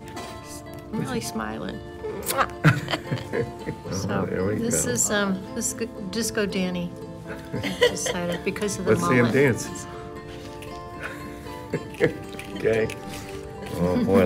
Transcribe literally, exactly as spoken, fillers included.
I'm really smiling. So oh, this go. is um this is Disco Danny. Decided because of the Let's mullet. see him dance. Okay. Oh boy.